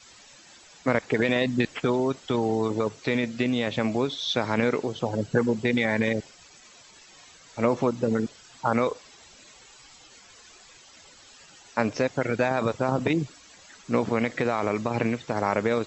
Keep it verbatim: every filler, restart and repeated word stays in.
مركبين عدة صوت وظابطين الدنيا عشان بص هنرقص وهنخربوا الدنيا هناك. هنقف قدام ال... هنق... هنسافر دهب يا صاحبي. نقف هناك كده على البحر، نفتح العربية